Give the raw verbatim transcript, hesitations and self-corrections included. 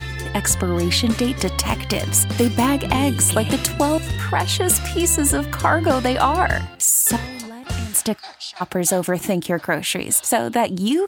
Expiration date detectives. They bag eggs like the twelve precious pieces of cargo they are. So let Instacart shoppers overthink your groceries so that you